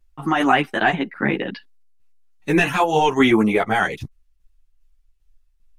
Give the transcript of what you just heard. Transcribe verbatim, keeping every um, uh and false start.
of my life that I had created. And then how old were you when you got married?